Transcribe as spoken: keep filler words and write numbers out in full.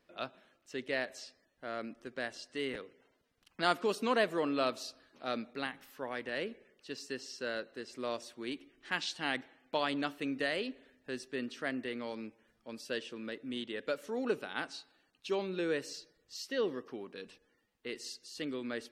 to get um, the best deal. Now, of course, not everyone loves um, Black Friday. Just this uh, this last week, hashtag Buy Nothing Day has been trending on, on social media. But for all of that, John Lewis still recorded its single most